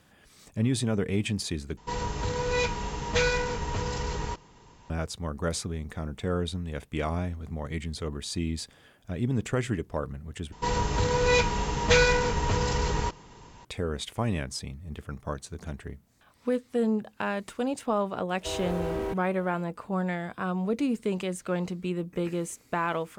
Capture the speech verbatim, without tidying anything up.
and using other agencies. The that's more aggressively in counterterrorism, the F B I with more agents overseas, uh, even the Treasury Department, which is terrorist financing in different parts of the country. With the uh, twenty twelve election right around the corner, um, what do you think is going to be the biggest battle for